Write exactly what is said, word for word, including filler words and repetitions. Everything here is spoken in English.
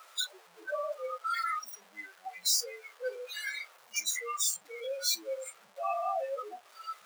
Just goes to S U F dot I O